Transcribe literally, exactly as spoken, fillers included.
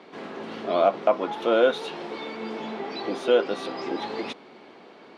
uh, up, upwards first. Insert this.